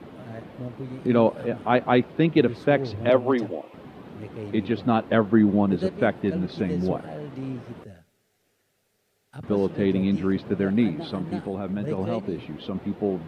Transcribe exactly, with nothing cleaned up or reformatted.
You know, I, I think it affects everyone. It's just not everyone is affected in the same way. Debilitating injuries to their knees. Some people have mental health issues. Some people